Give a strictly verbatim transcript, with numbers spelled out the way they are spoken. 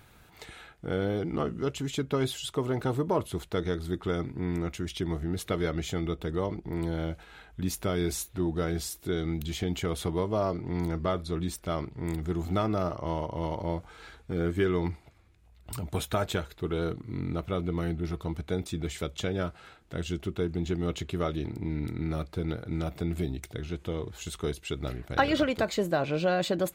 No oczywiście to jest wszystko w rękach wyborców, tak jak zwykle mm, oczywiście mówimy, stawiamy się do tego. Lista jest długa, jest dziesięcioosobowa, bardzo lista wyrównana o, o, o wielu postaciach, które naprawdę mają dużo kompetencji, doświadczenia, także tutaj będziemy oczekiwali na ten, na ten wynik, także to wszystko jest przed nami. A jeżeli tak się zdarzy, że się